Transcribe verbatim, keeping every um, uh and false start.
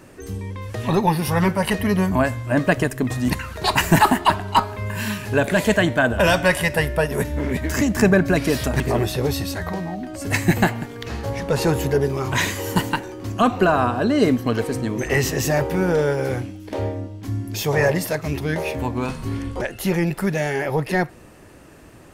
Donc on joue sur la même plaquette tous les deux. Ouais, la même plaquette comme tu dis. La plaquette iPad. La plaquette iPad, oui. oui. Très très belle plaquette. Ah mais c'est vrai, c'est cinq ans, non? Je suis passé au-dessus de la baignoire. Hop là, allez, on a déjà fait ce niveau. C'est un peu euh, surréaliste là comme truc. Pourquoi? Bah, tirer une queue d'un requin.